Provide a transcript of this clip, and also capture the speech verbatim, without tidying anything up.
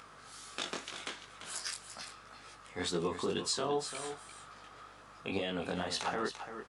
Here's the booklet itself. Again, with a nice pirate pirate